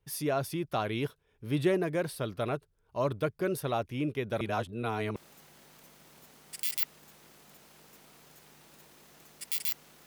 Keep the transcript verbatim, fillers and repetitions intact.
سیاسی تاریخ وجے نگر سلطنت اور دکن سلاطین کے درمیان